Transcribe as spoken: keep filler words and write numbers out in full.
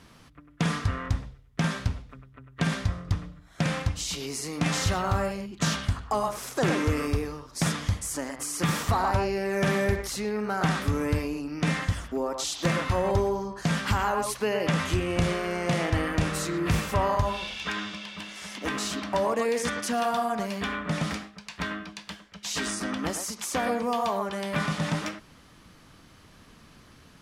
She's in charge of the rails, sets a fire to my brain. Watch the whole house beginning to fall, and she orders a tonic. She's a mess, it's ironic.